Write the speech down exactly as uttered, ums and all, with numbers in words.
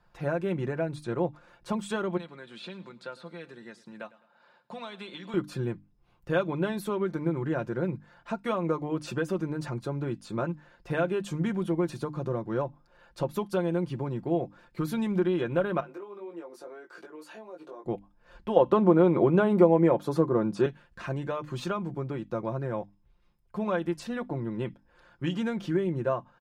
대학의 미래란 주제로 청취자 여러분이 보내주신 문자 소개해드리겠습니다. 콩 아이디 일구육칠 님. 대학 온라인 수업을 듣는 우리 아들은 학교 안 가고 집에서 듣는 장점도 있지만 대학의 준비 부족을 지적하더라고요. 접속장애는 기본이고 교수님들이 옛날에 만들어 놓은 영상을 그대로 사용하기도 하고 또 어떤 분은 온라인 경험이 없어서 그런지 강의가 부실한 부분도 있다고 하네요. 콩 아이디 칠육공육 님. 위기는 기회입니다.